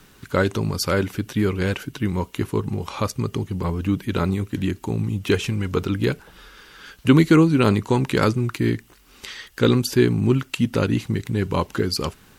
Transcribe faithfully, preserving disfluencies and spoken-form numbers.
शिकायतों, मसाइल, फितरी और गैर फितरी मौक़िफ़ और मुखासमतों के बावजूद ईरानियों के लिए कौमी जश्न में बदल गया। जुमे के रोज़ ईरानी कौम के आज़म के कलम से मुल्क की तारीख में एक नए बाब का इज़ाफ़ा।